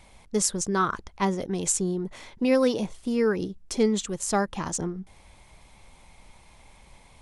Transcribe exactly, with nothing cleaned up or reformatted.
This was not, as it may seem, merely a theory tinged with sarcasm.